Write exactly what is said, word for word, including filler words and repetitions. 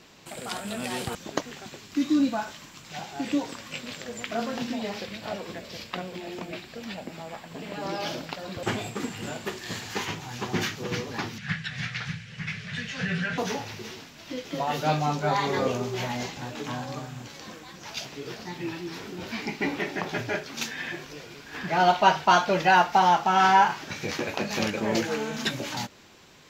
Cucu nih Pak. Cucu. Berapa cucunya? Kalau udah kurang itu nggak membawa anak. Cucu ada berapa Bu? Mangga mangga Bu. Gak lepas sepatu dah apa-apa.